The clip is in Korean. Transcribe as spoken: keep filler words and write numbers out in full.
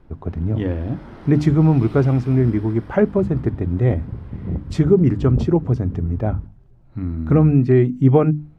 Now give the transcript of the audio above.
였거든요. 예. 근데 지금은 물가 상승률 미국이 팔 퍼센트대인데 지금 일 점 칠오 퍼센트입니다. 음. 그럼 이제 이번